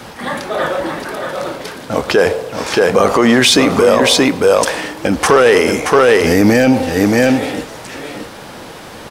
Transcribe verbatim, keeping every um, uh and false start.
Okay, okay. Buckle your seatbelt, your seatbelt, and pray, and pray. Amen, amen.